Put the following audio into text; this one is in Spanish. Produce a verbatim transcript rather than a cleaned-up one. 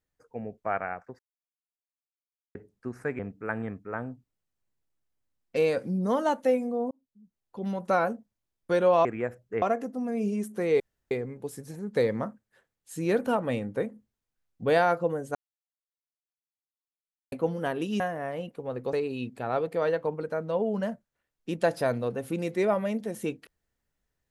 como para tú, tú seguir en plan en plan. Eh, no la tengo como tal, pero ahora, Querías, eh, ahora que tú me dijiste, eh, me pusiste ese tema, ciertamente voy a comenzar como una lista ahí, como de cosas, y cada vez que vaya completando una y tachando, definitivamente sí